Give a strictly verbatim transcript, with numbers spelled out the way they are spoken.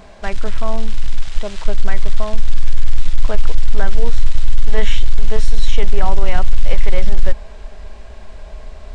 microphone, double click microphone, click levels. This sh this is, should be all the way up. If it isn't, then